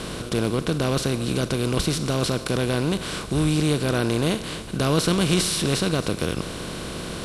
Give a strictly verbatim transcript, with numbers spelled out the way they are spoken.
වෙනකොට දවස ගත කරන නොසිස් දවසක් කරගන්නේ ඌ වීරිය කරන්නේ නැහැ. දවසම හිස් ලෙස ගත කරනවා.